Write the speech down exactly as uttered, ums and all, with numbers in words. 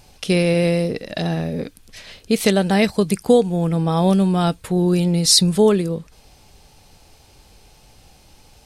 και ε, ήθελα να έχω δικό μου όνομα, όνομα που είναι συμβόλαιο.